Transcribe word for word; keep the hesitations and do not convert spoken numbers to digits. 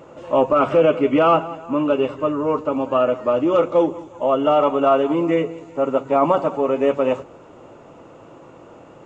او په اخره کې بیا موږ د خپل ورور ته مبارکبادي ورکو او الله رب العالمین دې تر د قیامته پورې دې پر